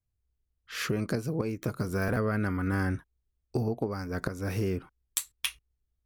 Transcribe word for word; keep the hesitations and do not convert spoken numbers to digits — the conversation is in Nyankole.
Shwenkazi waitu akazaara abaana munaana, ow'okubanza akaza aheeru.